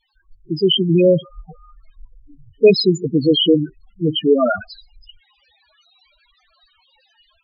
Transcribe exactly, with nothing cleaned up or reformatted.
position here. This is the position which we are at.